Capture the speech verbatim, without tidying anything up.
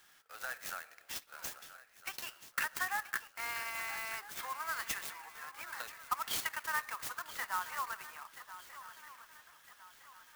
özel dizayn edilmişler. Peki katarak e, sorununa da çözüm buluyor değil mi? Tabii. Ama kişide katarak yoksa da bu tedavi olabiliyor.